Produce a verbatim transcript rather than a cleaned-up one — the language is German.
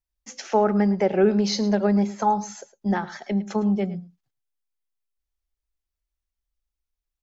Kunstformen der römischen Renaissance nachempfunden.